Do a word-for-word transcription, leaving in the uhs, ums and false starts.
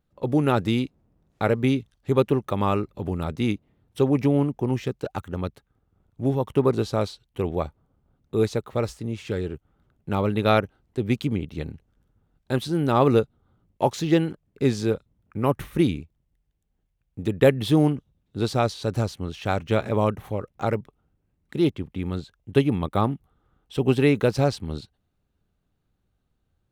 ابو نادی عربی هبة الكمال ابو نادی ژوٚوُہ جون کُنوُہ شیٚتھ تہٕ اکنمتھ، وُہ اکتوبر زٕ ساس ترٛوُہ ٲسۍ اکھ فلسطینی شٲعر، ناول نگار تہٕ وِکیمیڈیَن۔ أمۍ سٕنٛز ناولہٕ oxygen is not free, the dead زون زٕ ساس سدہَ ہَس منٛز Sharjah award for Arab creativity منٛز دوٚیِم مقام، سۄ گُزرییہِ غزہَس منٛز۔